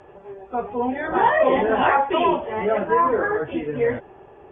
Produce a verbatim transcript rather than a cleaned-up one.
You're right. I don't. I don't.